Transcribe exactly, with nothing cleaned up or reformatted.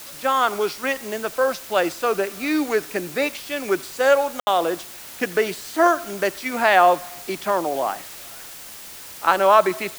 John was written in the first place so that you with conviction, with settled knowledge, could be certain that you have eternal life. I know I'll be fifty